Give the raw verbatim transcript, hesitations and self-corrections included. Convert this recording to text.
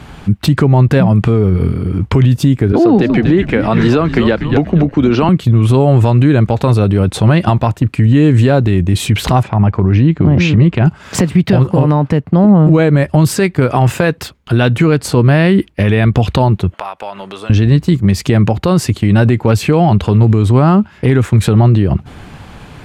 un petit commentaire un peu euh, politique de santé Ouh, publique en disant qu'il y a beaucoup beaucoup de gens qui nous ont vendu l'importance de la durée de sommeil, en particulier via des, des substrats pharmacologiques ouais. ou chimiques. Hein. sept huit heures qu'on a en tête, non ? Ouais, mais on sait que en fait, la durée de sommeil, elle est importante par rapport à nos besoins génétiques, mais ce qui est important, c'est qu'il y ait une adéquation entre nos besoins et le fonctionnement diurne.